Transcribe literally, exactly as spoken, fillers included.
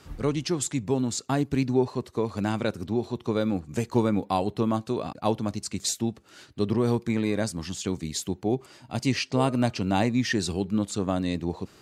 Rodičovský bonus aj pri dôchodkoch, návrat k dôchodkovému vekovému automatu a automatický vstup do druhého piliera s možnosťou výstupu a tiež tlak na čo najvyššie zhodnocovanie dôchodkov.